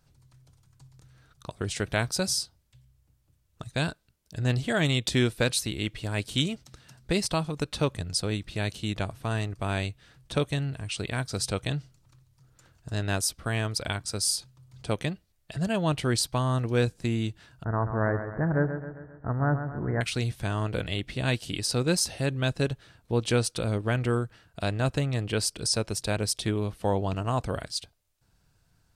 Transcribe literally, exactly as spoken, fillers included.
Call restrict access, like that. And then here I need to fetch the A P I key based off of the token. So A P I key.find by token, actually access token. And then that's params access token. And then I want to respond with the unauthorized status unless we actually found an A P I key. So this head method will just uh, render uh, nothing and just set the status to four oh one unauthorized.